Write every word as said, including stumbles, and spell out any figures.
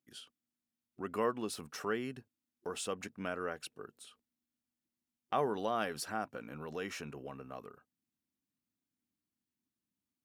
regardless of trade or subject matter experts. Our lives happen in relation to one another.